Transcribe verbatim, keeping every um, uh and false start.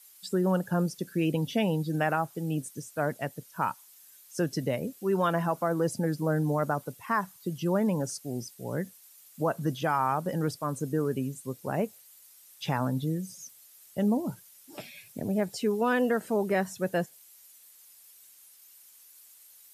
especially when it comes to creating change, and that often needs to start at the top. So today, we want to help our listeners learn more about the path to joining a schools board, what the job and responsibilities look like, challenges, and more. And we have two wonderful guests with us